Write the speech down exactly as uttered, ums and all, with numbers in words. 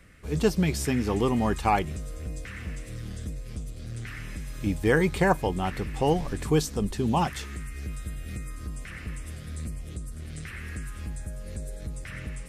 It just makes things a little more tidy. Be very careful not to pull or twist them too much.